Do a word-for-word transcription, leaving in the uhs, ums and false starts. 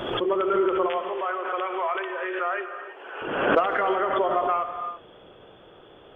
sunnada nabiga sallallahu alayhi wa sallam ay tahay daaka laga soo dhaqaa